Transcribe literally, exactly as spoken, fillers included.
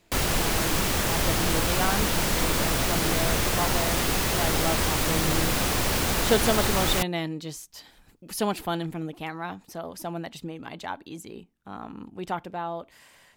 Showed so much emotion and just so much fun in front of the camera. So someone that just made my job easy. Um, we talked about